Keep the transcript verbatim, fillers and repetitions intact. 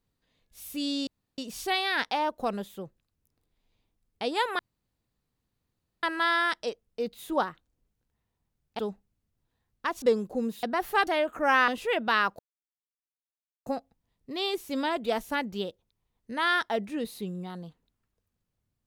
si hyɛn a ɛrekɔ no so. Ɛyɛ ma na etu a so ate benkum so ɛbɛfa tɛre koraa nhwere baako ne sima aduasa deɛ na aduru sunnwane.